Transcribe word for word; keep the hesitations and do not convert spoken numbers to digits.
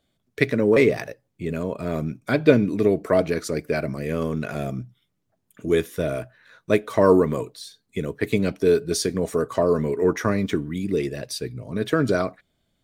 picking away at it. You know, um, I've done little projects like that on my own um, with uh, like car remotes, you know, picking up the, the signal for a car remote or trying to relay that signal. And it turns out